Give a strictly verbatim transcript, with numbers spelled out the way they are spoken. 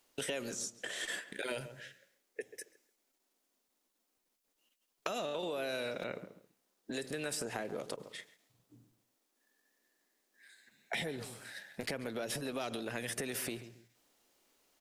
الخامس. اه اه هو الاثنين نفس الحاجة يعتبر. حلو. نكمل بقى الفيلم اللي بعده اللي هنختلف فيه.